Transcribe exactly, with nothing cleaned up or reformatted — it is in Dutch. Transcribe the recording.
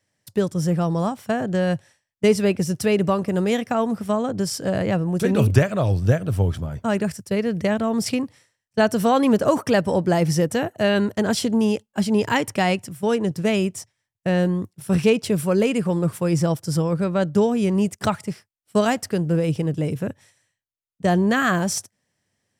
speelt er zich allemaal af. Hè? De, deze week is de tweede bank in Amerika omgevallen. Dus uh, ja, we moeten tweede niet... of derde al? Derde volgens mij. Oh, ik dacht de tweede, de derde al misschien. Laten we vooral niet met oogkleppen op blijven zitten. Um, en als je, niet, als je niet uitkijkt, voor je het weet, um, vergeet je volledig om nog voor jezelf te zorgen, waardoor je niet krachtig vooruit kunt bewegen in het leven. Daarnaast